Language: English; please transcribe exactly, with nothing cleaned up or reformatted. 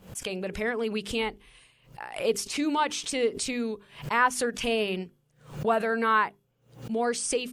But apparently we can't uh, – it's too much to, to ascertain whether or not more safe